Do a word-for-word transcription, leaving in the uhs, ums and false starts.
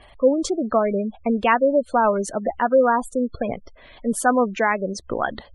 Go into the garden and gather the flowers of the everlasting plant and some of dragon's blood.